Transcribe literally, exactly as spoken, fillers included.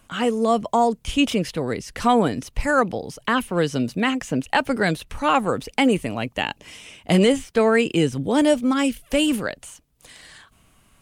I love all teaching stories, koans, parables, aphorisms, maxims, epigrams, proverbs, anything like that. And this story is one of my favorites.